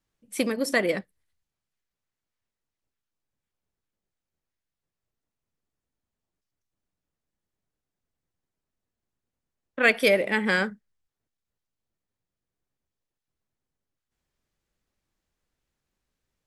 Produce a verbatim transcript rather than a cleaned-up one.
Sí me gustaría. Requiere, ajá.